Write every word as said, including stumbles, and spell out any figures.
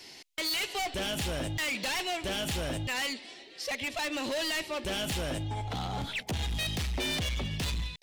I live for that's it. I'll die for that's it. I'll sacrifice my whole life for that's it. Uh.